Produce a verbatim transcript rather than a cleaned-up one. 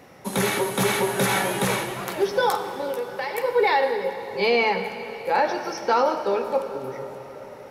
Ну что, мы уже стали популярными? Нет, кажется, стало только хуже.